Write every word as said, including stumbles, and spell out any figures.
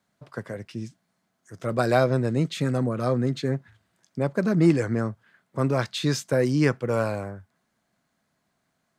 época, cara, que eu trabalhava, ainda nem tinha na moral, nem tinha... Na época da Miller mesmo. Quando o artista ia para